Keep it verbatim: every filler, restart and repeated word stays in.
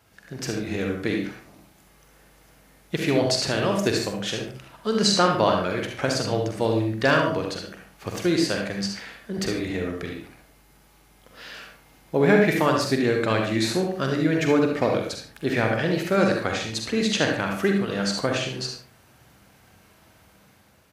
until you hear a beep. If you want to turn off this function, under standby mode, press and hold the volume down button for three seconds until you hear a beep. Well, we hope you find this video guide useful and that you enjoy the product. If you have any further questions, please check our frequently asked questions